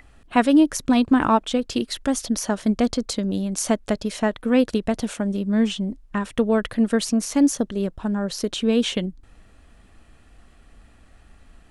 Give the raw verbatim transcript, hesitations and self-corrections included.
Having explained my object, he expressed himself indebted to me and said that he felt greatly better from the immersion, afterward conversing sensibly upon our situation.